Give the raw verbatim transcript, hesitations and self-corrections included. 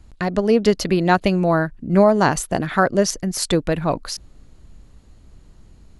I believed it to be nothing more nor less than a heartless and stupid hoax.